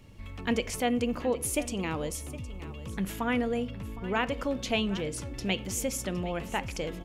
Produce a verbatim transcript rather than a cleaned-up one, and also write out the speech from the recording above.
and extending court sitting hours. And finally, radical changes to make the system more effective,